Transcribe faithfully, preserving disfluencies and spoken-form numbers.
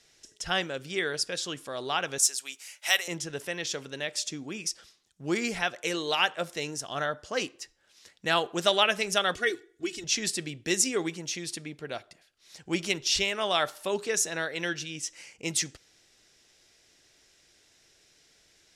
time of year, especially for a lot of us as we head into the finish over the next two weeks, we have a lot of things on our plate. Now, with a lot of things on our plate, we can choose to be busy or we can choose to be productive. We can channel our focus and our energies into